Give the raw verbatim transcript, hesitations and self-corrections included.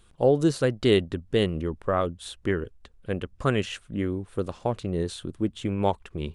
All this I did to bend your proud spirit, and to punish you for the haughtiness with which you mocked me.